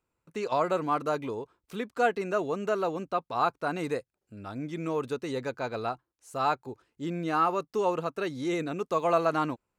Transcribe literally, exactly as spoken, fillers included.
ಪ್ರತಿ ಆರ್ಡರ್ ಮಾಡ್ದಾಗ್ಲೂ ಫ್ಲಿಪ್ಕಾರ್ಟಿಂದ ಒಂದಲ್ಲ ಒಂದ್ ತಪ್ಪ್ ಆಗ್ತಾನೇ ಇದೆ. ನಂಗಿನ್ನು ಅವ್ರ್ ಜೊತೆ ಏಗಕ್ಕಾಗಲ್ಲ. ಸಾಕು, ಇನ್ಯಾವತ್ತೂ ಅವ್ರ್ ಹತ್ರ ಏನನ್ನೂ ತಗೊಳಲ್ಲ ನಾನು.